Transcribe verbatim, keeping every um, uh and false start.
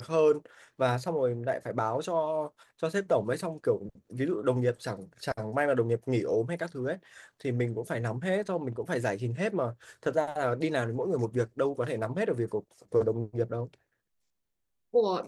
hơn, và xong rồi lại phải báo cho cho sếp tổng ấy, xong kiểu ví dụ đồng nghiệp chẳng chẳng may mà đồng nghiệp nghỉ ốm hay các thứ ấy thì mình cũng phải nắm hết, xong mình cũng phải giải trình hết, mà thật ra là đi làm thì mỗi người một việc, đâu có thể nắm hết được việc của, của đồng nghiệp đâu. Ủa,